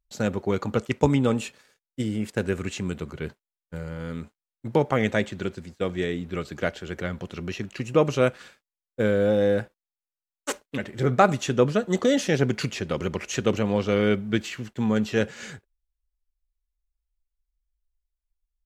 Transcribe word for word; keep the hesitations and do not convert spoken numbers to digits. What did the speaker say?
Snowbokułę kompletnie pominąć i wtedy wrócimy do gry. Bo pamiętajcie, drodzy widzowie i drodzy gracze, że grałem po to, żeby się czuć dobrze. Znaczy, żeby bawić się dobrze, niekoniecznie, żeby czuć się dobrze, bo czuć się dobrze może być w tym momencie